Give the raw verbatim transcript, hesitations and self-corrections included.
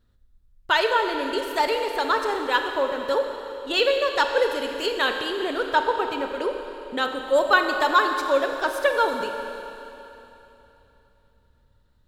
పైవాళ్ల నుండి సరైన సమాచారం రాకపోవడంతో ఏవైనా తప్పులు జరిగితే నా టీంలను తప్పుపట్టినప్పుడు నాకు కోపాన్ని తమాయించుకోవడం కష్టంగా ఉంది.